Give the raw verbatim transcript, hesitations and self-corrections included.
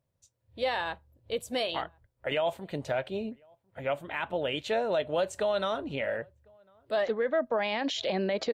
Yeah, it's me. Are, are y'all from Kentucky? Are y'all from Appalachia? Like, what's going on here? But the river branched, and they took